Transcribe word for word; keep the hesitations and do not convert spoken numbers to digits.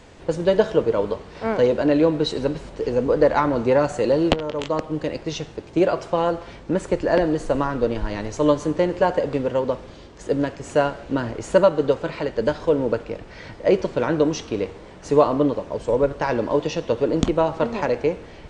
بس بده يدخله بروضه. مم. طيب انا اليوم بش اذا بفت اذا بقدر اعمل دراسه للروضات ممكن اكتشف كثير اطفال مسكه القلم لسه ما عندهم اياها، يعني صار لهم سنتين ثلاثه ابني بالروضه بس ابنك لسه ما هي. السبب بده مرحله تدخل مبكر. اي طفل عنده مشكله سواء بالنطق او صعوبه بالتعلم او تشتت بالانتباه فرط حركه